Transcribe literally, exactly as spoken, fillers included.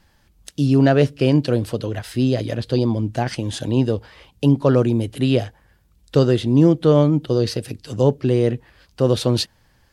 Y una vez que entro en fotografía, y ahora estoy en montaje, en sonido, en colorimetría, todo es Newton, todo es efecto Doppler, todos son